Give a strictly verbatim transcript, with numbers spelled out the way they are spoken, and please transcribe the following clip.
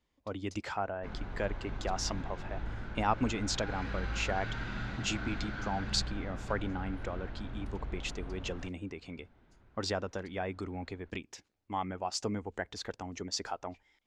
اور یہ دکھا رہا ہے کہ کر کے کیا سمبھو ہے. یا آپ مجھے انسٹاگرام پر chat G P T prompts کی فورٹی نائن ڈالر کی ای بک بیچتے ہوئے جلدی نہیں دیکھیں گے. اور زیادہ تر یائی گروؤں کے وپریت ماں میں واستو میں وہ پریکٹس کرتا ہوں جو میں سکھاتا ہوں.